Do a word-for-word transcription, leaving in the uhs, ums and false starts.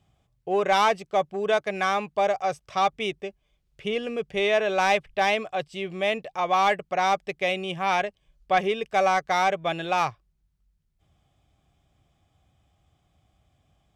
ओ राज कपूरक नाम पर स्थापित Filmfare lifetime achievement award प्राप्त कयनिहार पहिल कलाकार बनलाह।